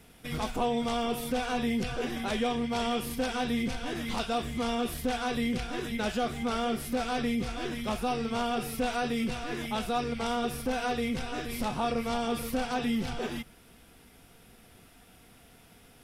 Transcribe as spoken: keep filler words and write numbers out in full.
خطا مست علی، عیار مست علی، هدف مست علی، نجف مست علی، غزل مست علی، ازل مست علی، سحر مست علی.